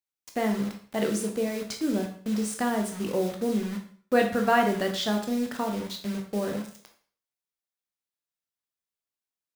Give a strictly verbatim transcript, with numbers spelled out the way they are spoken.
found that it was the fairy Tula in disguise of the old woman who had provided that sheltering cottage in the forest.